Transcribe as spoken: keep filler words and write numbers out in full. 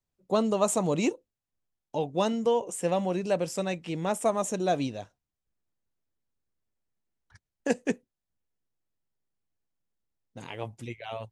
¿Cuándo vas a morir o cuándo se va a morir la persona que más amas en la vida? Nada, complicado.